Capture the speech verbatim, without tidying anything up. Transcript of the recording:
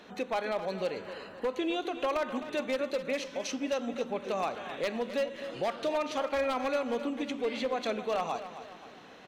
ঢুকতে পারে না বন্দরে। প্রতিনিয়ত ট্রলার ঢুকতে বেরোতে বেশ অসুবিধার মুখে পড়তে হয়। এর মধ্যে বর্তমান সরকারের আমলেও নতুন কিছু পরিষেবা চালু করা হয়।